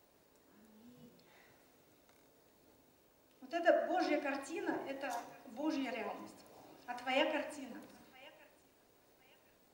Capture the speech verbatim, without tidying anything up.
Вот эта Божья картина — это Божья реальность. А твоя картина?